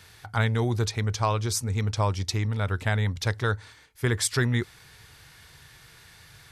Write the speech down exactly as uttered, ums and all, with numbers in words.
And I know that haematologists and the haematology team, and Letterkenny in particular, feel extremely